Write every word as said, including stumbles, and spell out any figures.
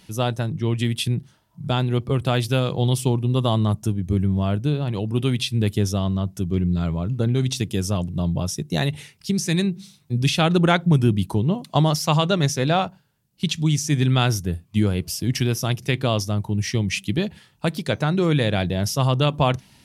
Zaten Djordjevic'in ben röportajda ona sorduğumda da anlattığı bir bölüm vardı. Hani Obradovic'in de keza anlattığı bölümler vardı. Danilovic de keza bundan bahsetti. Yani kimsenin dışarıda bırakmadığı bir konu ama sahada mesela hiç bu hissedilmezdi diyor hepsi. Üçü de sanki tek ağızdan konuşuyormuş gibi. Hakikaten de öyle herhalde. Yani sahada part